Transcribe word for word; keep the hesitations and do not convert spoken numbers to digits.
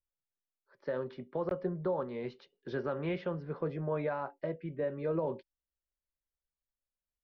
Chcę ci poza tym donieść, że za miesiąc wychodzi moja epidemiologii.